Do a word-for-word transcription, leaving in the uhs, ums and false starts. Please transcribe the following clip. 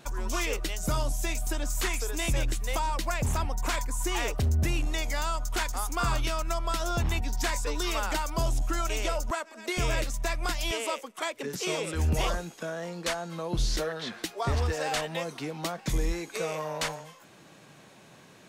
Real, zone six to the six, to the nigga. nigga. Five racks, I'ma crack a seal. D nigga, I don't crack a uh, smile. Uh, you don't know my hood niggas, Jack the Live. Got more screw than yeah. your rapper deal. Yeah. Had to stack my ends yeah. off a crackin' There's pills. There's only one thing I know certain. Why is that, that I'ma get my click yeah. on.